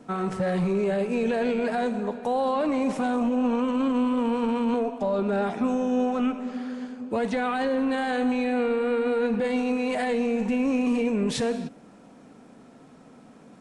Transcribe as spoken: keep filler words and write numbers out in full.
فهي إلى الأذقان فهم مقمحون وجعلنا من بين أيديهم سدا